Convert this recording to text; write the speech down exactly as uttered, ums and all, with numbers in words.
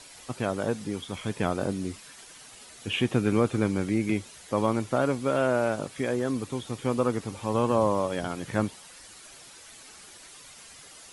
صحتي على قدي وصحتي على قدي. الشتاء دلوقتي لما بيجي، طبعا انت عارف بقى في ايام بتوصل فيها درجة الحرارة يعني خمسة.